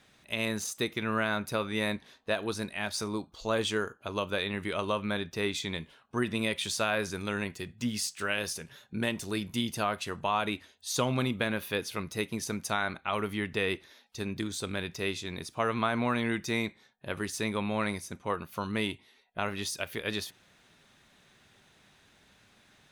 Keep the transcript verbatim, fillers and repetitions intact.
and sticking around till the end. That was an absolute pleasure. I love that interview. I love meditation and breathing exercise and learning to de-stress and mentally detox your body. So many benefits from taking some time out of your day to do some meditation. It's part of my morning routine. Every single morning, it's important for me. I just, I feel, I just.